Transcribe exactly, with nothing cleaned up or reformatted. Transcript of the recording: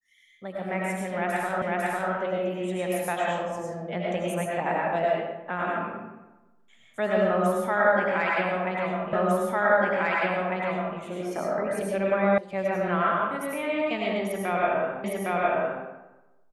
like a Mexican restaurant, restaurant they usually have specials and, and things like that. But um, for the most part, like I don't, I don't, the most part, like I don't, I don't usually celebrate Cinco de Mayo because I'm not Hispanic, and it is about, it's about